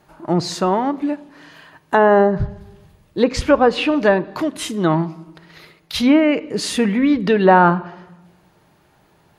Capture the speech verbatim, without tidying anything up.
ensemble l'exploration d'un continent qui est celui de la